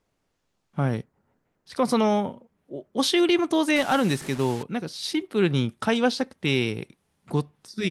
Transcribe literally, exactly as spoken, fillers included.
はい。しかもその、お押し売りも当然あるんですけど、なんかシンプルに会話したくて、ごっつい